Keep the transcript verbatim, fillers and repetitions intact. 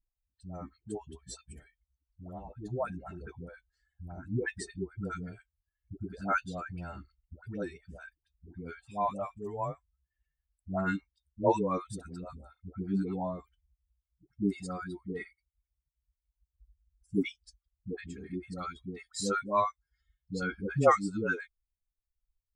那多多少少，然后就万难的会，那因为这会那个，because it has like um completely effect. It goes hard after a while, and although I was tend to love that because in the wild, these eyes are big feet, literally these eyes are big so far, so the chances of living